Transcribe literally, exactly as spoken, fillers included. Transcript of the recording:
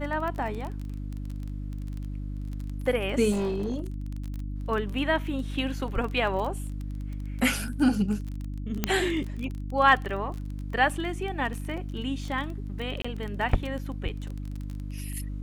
de la batalla. Tres. Sí. Olvida fingir su propia voz. Y cuatro. Tras lesionarse, Li Shang ve el vendaje de su pecho.